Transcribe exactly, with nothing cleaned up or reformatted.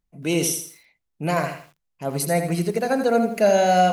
bis. Nah, habis naik bis itu kita kan turun ke